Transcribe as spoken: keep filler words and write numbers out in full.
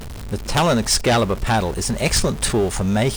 The Talon Excalibur paddle is an excellent tool for making